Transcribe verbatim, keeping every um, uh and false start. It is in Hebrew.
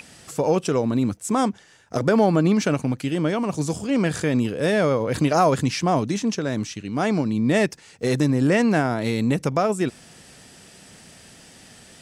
הופעות של האומנים עצמם, הרבה מהאומנים שאנחנו מכירים היום, אנחנו זוכרים איך נראה, או איך נראה, או איך נשמע האודישן שלהם, שירי מימון, נינט, עדן אלנה, נטע ברזיל.